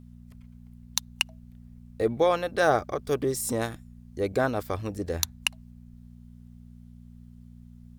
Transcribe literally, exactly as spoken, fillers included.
Ebo ne da otodo sia ye Ghana fa hodida.